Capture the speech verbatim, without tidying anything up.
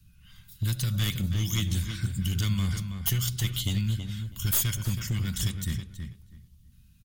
L'Atabeg Bouride de Dama Turtekin préfère conclure un traité.